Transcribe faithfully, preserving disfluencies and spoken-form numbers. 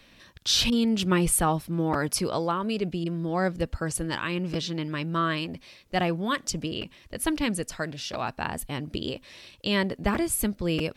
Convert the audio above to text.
change myself more to allow me to be more of the person that I envision in my mind that I want to be, that sometimes it's hard to show up as and be. And that is simply